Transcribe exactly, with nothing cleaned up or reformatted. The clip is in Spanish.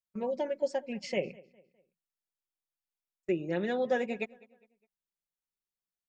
Me gusta mi cosa cliché. Sí, a mí no me gusta de que, que